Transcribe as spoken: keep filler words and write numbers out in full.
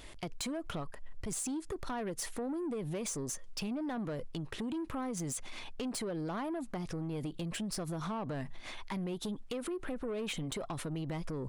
At two o'clock, perceived the pirates forming their vessels, ten in number, including prizes, into a line of battle near the entrance of the harbour, and making every preparation to offer me battle.